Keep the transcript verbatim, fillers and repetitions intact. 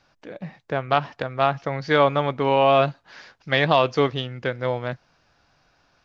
对，等吧，等吧，总是有那么多美好的作品等着我们。